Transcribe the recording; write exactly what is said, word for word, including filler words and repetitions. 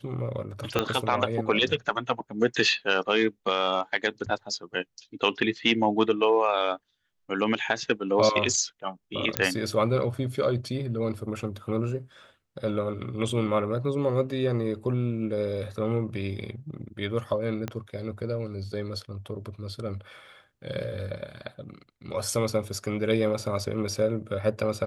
ولا انت تختار دخلت قسم عندك في معين كليتك، ولا؟ طب انت ما كملتش آه، طيب آه، حاجات بتاعت حاسبات. انت قلت لي في موجود اللي هو آه، علوم الحاسب اللي هو سي اه اس، كان في ايه تاني؟ سي اس، وعندنا وفي في اي تي اللي هو انفورميشن تكنولوجي، اللي هو نظم المعلومات. نظم المعلومات دي يعني كل آه، اهتمامه بي بيدور حوالين النتورك يعني وكده، وان ازاي مثلا تربط مثلا آه، مؤسسة مثلا في اسكندرية مثلا على سبيل المثال بحتة مثلا